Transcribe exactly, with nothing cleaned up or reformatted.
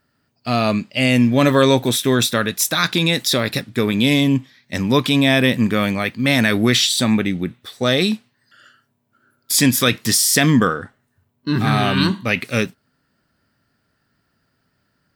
Um, and one of our local stores started stocking it. So I kept going in and looking at it and going like, man, I wish somebody would play. Since like December, mm-hmm. um, like a